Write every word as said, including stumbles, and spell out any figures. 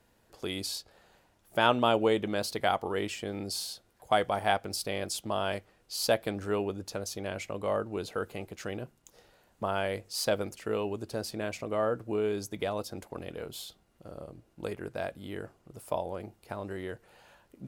Police found my way domestic operations quite by happenstance. My second drill with the Tennessee National Guard was Hurricane Katrina. My seventh drill with the Tennessee National Guard was the Gallatin tornadoes um, later that year, or the following calendar year.